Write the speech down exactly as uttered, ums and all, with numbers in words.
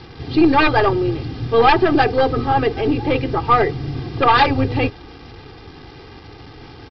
She knows I don't mean it. But a lot of times I go up and comment and he take it to heart. So I would take